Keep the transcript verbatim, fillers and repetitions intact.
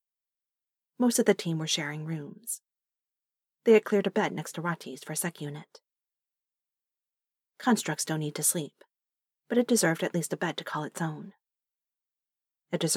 Most of the team were sharing rooms. They had cleared a bed next to Rati's for a sec unit. Constructs don't need to sleep, but it deserved at least a bed to call its own. It deserved